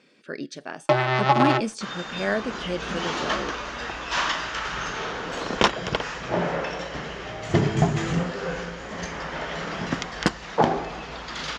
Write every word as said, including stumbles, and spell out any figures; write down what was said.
for each of us. The point is to prepare the kid for the road.